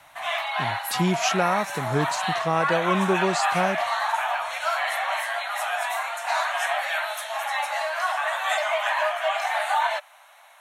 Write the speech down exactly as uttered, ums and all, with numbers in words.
Im Tiefschlaf, dem höchsten Grad der Unbewusstheit.